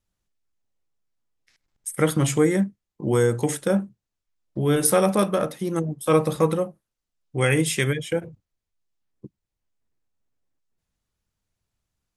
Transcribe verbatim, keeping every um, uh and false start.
فراخ مشوية وكفتة وسلطات بقى، طحينة وسلطة خضراء وعيش يا باشا.